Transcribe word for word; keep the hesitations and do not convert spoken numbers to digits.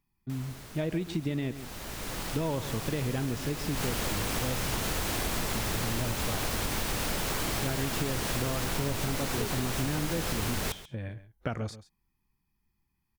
Guy Ritchie tiene dos o tres grandes éxitos y después Guy Ritchie es dos juegos trampas y dos fascinantes y los eh, perros.